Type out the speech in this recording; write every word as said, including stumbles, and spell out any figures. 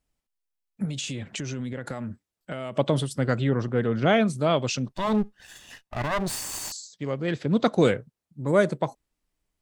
мячи чужим игрокам. Потом, собственно, как Юра уже говорил, Giants, да, Вашингтон, Рамс, Филадельфия. Ну, такое. Бывает и похоже.